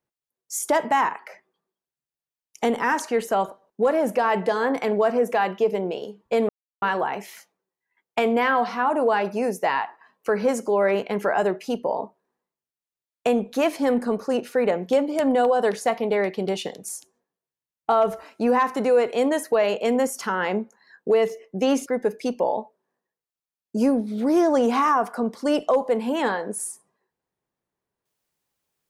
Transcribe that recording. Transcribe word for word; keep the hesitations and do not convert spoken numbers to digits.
step back and ask yourself, what has God done and what has God given me in my life? And now how do I use that for his glory and for other people? And give him complete freedom. Give him no other secondary conditions of you have to do it in this way, in this time, with these group of people. You really have complete open hands